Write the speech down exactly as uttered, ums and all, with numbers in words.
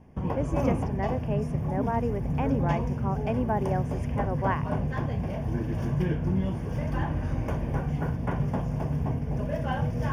This is just another case of nobody with any right to call anybody else's kettle black.